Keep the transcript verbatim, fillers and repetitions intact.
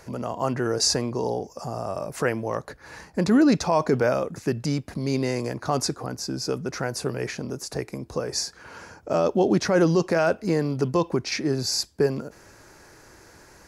under a single uh, framework, and to really talk about the deep meaning and consequences of the transformation that's taking place. Uh, what we try to look at in the book, which has been